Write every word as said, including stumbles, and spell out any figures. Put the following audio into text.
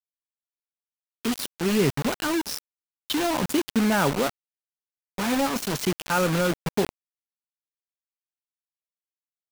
It's weird. What else? Do you know what I'm thinking now? What? Where else do I see Kyler Murray?